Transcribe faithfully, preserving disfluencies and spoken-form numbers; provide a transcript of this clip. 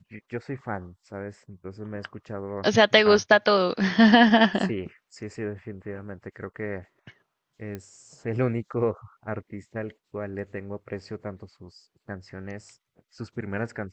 yo, yo soy fan, ¿sabes? Entonces me he escuchado, O sea, ¿te ah, gusta todo? sí, sí, sí, definitivamente. Creo que es el único artista al cual le tengo aprecio tanto sus canciones, sus primeras canciones